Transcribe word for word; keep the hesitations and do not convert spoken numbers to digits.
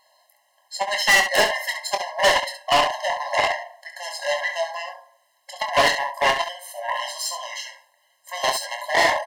So we save everything to the right out on the left, because every number to the right of a cardinal four is a solution for this inequality.